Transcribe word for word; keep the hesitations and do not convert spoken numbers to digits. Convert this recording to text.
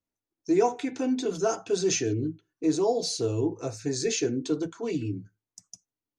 The occupant of that position is also a physician to the Queen.